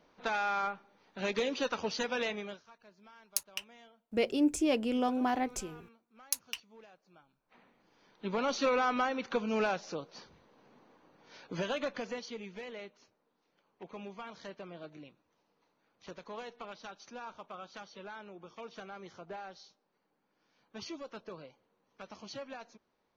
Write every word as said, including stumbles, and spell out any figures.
הרגעים שאתה חושב עליהם ממרחק הזמן ואתה אומר באינטי הגילונג מרתים מה הם חשבו לעצמם, ריבונו של עולם, מה הם התכוונו לעשות. ורגע כזה של איוולת הוא כמובן חטא המרגלים. כשאתה קורא את פרשת שלח, הפרשה שלנו, בכל שנה מחדש, ושוב אתה תוהה ואתה חושב לעצמך